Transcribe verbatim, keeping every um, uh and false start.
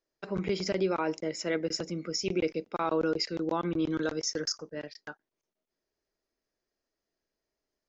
La complicità di Walter sarebbe stato impossibile che Paolo o i suoi uomini non l'avessero scoperta.